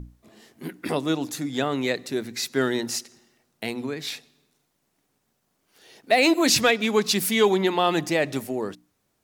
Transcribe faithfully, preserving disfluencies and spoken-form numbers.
a little too young yet to have experienced anguish. Anguish might be what you feel when your mom and dad divorce.